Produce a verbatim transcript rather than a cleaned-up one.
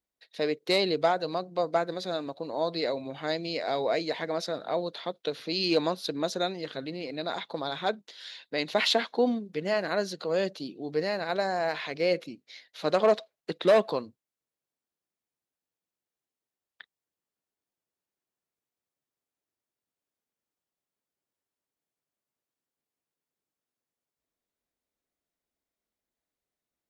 فبالتالي بعد ما أكبر، بعد مثلًا ما أكون قاضي أو محامي أو أي حاجة مثلًا، أو اتحط في منصب مثلًا يخلّيني إن أنا أحكم على حد، ما ينفعش أحكم بناءً على ذكرياتي وبناءً على حاجاتي، فده غلط إطلاقًا.